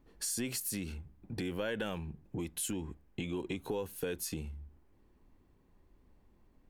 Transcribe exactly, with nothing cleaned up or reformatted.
sixty divide am with two, e go equal thirty.